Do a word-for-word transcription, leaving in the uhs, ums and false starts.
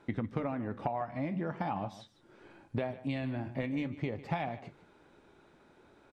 you can put on your car and your house that in an E M P attack,